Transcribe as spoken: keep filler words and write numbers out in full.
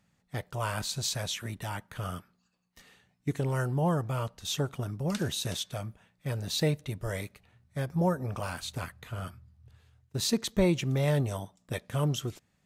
at glass accessory dot com. You can learn more about the Circle and Border system and the safety brake at morton glass dot com. The six-page manual that comes with